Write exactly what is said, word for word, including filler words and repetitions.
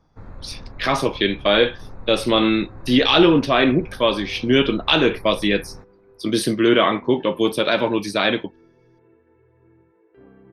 Krass auf jeden Fall, dass man die alle unter einen Hut quasi schnürt und alle quasi jetzt so ein bisschen blöder anguckt, obwohl es halt einfach nur diese eine Gruppe